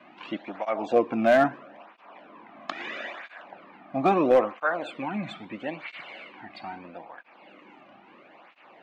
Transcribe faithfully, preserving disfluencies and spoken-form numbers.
Keep your Bibles open there. We'll go to the Lord in prayer this morning as we begin our time in the Word.